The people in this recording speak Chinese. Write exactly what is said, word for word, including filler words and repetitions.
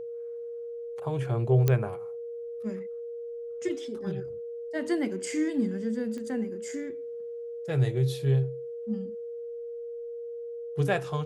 汤泉宫在哪儿？对，具体的在在哪个区？你说这这这在哪个区？在哪个区？嗯，不在汤